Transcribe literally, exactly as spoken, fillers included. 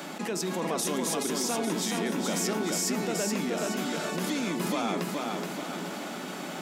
As informações sobre saúde, educação e cidadania. Viva!